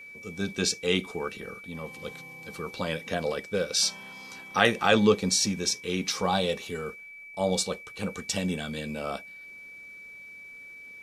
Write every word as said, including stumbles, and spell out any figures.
this A chord here, you know, like if we were playing it kind of like this, I, I look and see this A triad here, almost like kind of pretending I'm in, uh,